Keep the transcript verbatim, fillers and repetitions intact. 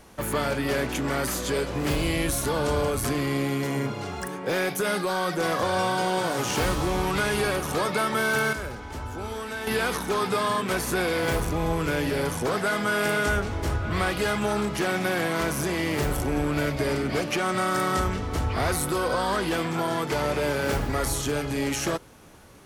نفر یک مسجد میسازیم. اعتقاد عاشقونه خودمه، خونه خدا مثل خونه خودمه. مگه ممکنه از این خونه دل بکنم؟ از دعای مادر مسجدی شد